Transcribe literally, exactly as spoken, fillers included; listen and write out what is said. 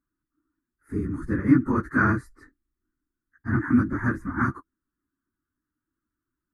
في مخترعين بودكاست. أنا محمد بحارث معاكم.